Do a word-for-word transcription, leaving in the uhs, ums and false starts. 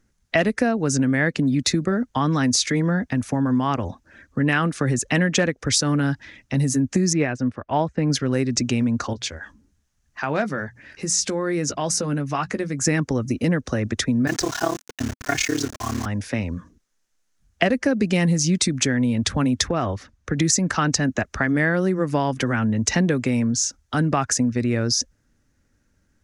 Etika was an American YouTuber, online streamer, and former model, renowned for his energetic persona and his enthusiasm for all things related to gaming culture. However, his story is also an evocative example of the interplay between mental health and the pressures of online fame. Etika began his YouTube journey in twenty twelve, producing content that primarily revolved around Nintendo games, unboxing videos,